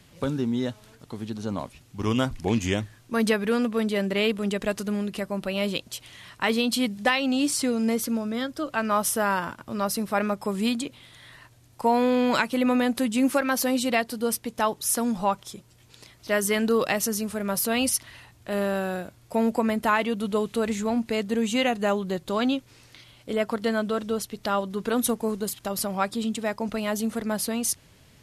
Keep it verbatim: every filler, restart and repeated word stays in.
pandemia da covid dezenove. Bruna, bom dia. Bom dia, Bruno. Bom dia, Andrei. Bom dia para todo mundo que acompanha a gente. A gente dá início, nesse momento, a nossa, o nosso Informa Covid com aquele momento de informações direto do Hospital São Roque, trazendo essas informações uh, com o comentário do doutor João Pedro Girardello Detoni. Ele é coordenador do hospital, do pronto-socorro do Hospital São Roque, e a gente vai acompanhar as informações